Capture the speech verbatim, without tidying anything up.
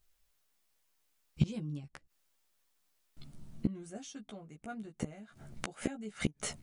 Ziemniak. Nous achetons des pommes de terre pour faire des frites.